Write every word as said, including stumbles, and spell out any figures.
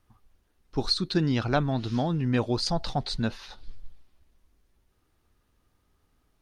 Pour soutenir l'amendement numéro cent trente-neuf.